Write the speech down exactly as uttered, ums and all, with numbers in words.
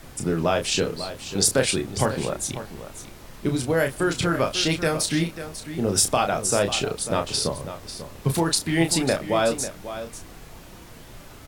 to their live shows, and especially the parking lot scene. It was where I first heard about Shakedown Street, you know, the spot outside shows, not the song. Before experiencing that wild